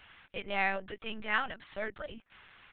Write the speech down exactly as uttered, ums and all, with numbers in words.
It narrowed the thing down absurdly.